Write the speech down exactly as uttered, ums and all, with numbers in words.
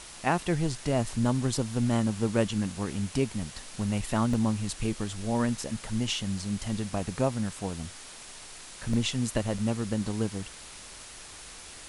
After his death, numbers of the men of the regiment were indignant when they found among his papers warrants and commissions intended by the governor for them, commissions that had never been delivered.